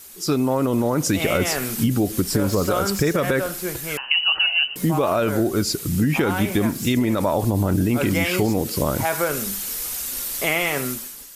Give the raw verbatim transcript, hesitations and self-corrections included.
neunundneunzig als E-Book bzw. als Paperback. Überall, wo es Bücher gibt, wir geben Ihnen aber auch nochmal einen Link in die Shownotes rein.